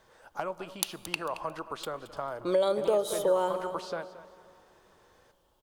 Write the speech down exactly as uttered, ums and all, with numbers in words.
I don't think he should be here one hundred percent of the time. And he has been here one hundred percent